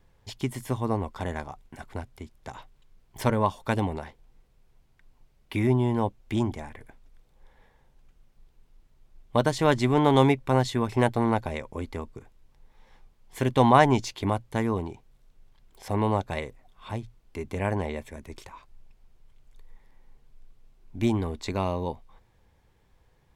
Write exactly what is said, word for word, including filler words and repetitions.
引きずつほどの彼らが亡くなっていった。それは他でもない。牛乳の瓶である。私は自分の飲みっぱなしを日向の中へ置いておく。すると毎日決まったように、その中へ入って出られないやつができた。瓶の内側を